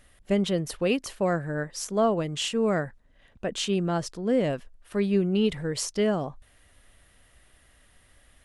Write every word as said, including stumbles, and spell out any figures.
Vengeance waits for her, slow and sure, but she must live, for you need her still.